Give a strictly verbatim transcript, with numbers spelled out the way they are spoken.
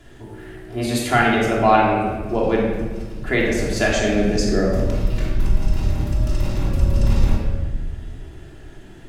He's just trying to get to the bottom of what would create this obsession with this girl.